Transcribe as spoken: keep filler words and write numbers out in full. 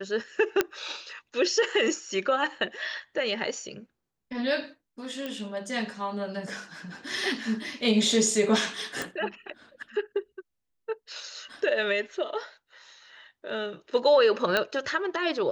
就是不是很习惯，但也还行。感觉不是什么健康的那个饮食习惯。对，没错。嗯，不过我有朋友，就他们带着我